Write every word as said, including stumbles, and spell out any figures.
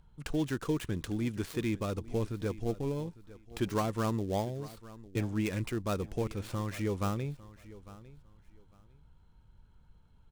told your coachman to leave the city by the Porta del Popolo, to drive around the walls, and re-enter by the Porta San Giovanni?